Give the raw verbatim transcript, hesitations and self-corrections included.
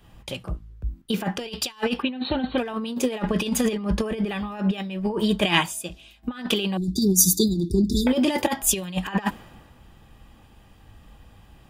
I fattori chiave qui non sono solo l'aumento della potenza del motore della nuova B M W i tre S, ma anche le innovativi sistemi di controllo e della trazione adatti